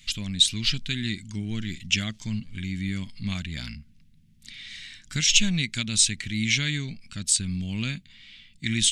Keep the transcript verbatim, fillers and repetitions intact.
Poštovani slušatelji, govori đakon Livio Marijan. Kršćani kada se križaju, kad se mole ili